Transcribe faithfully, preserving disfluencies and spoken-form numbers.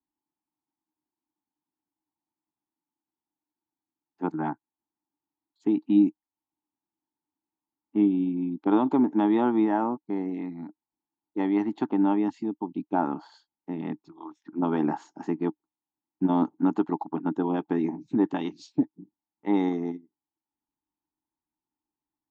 ¿verdad? Sí, y y perdón que me me había olvidado que que habías dicho que no habían sido publicados, eh, tus novelas, así que no no te preocupes, no te voy a pedir detalles. Eh,